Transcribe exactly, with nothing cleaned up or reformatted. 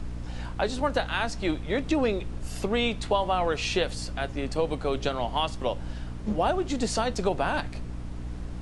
I just wanted to ask you, you're doing three twelve-hour shifts at the Etobicoke General Hospital. Why would you decide to go back?